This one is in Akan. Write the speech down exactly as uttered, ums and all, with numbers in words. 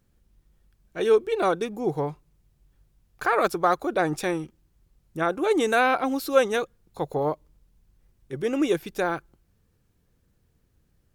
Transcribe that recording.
Ɛyɛ obi na ɔde guu hɔ. Carrot baako da nkyɛn. Nyaadoa nyinaa ahosuo nyɛ kɔkɔɔ. Ebinom yɛ fitaa.